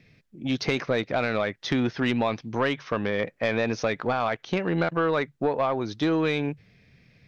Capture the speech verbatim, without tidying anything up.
you take like, I don't know, like two, three month break from it. And then it's like, wow, I can't remember like what I was doing.